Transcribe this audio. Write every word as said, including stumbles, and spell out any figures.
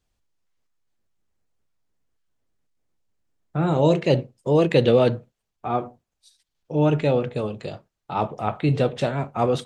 हाँ और क्या। और क्या जवाब आप। और क्या और क्या और क्या। आप आपकी जब चाहे आप